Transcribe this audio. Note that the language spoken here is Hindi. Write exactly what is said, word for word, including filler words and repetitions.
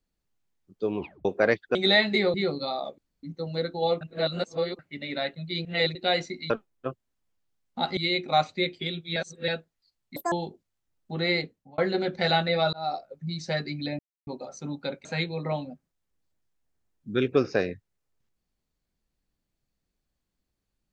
तुम वो करेक्ट इंग्लैंड ही होगी होगा। तो मेरे को और करना सही ही नहीं रहा है, क्योंकि इंग्लैंड का इसी करो। हाँ, ये एक राष्ट्रीय खेल भी है शायद, इसको पूरे वर्ल्ड में फैलाने वाला भी शायद इंग्लैंड होगा शुरू करके। सही बोल रहा हूँ मैं? बिल्कुल सही।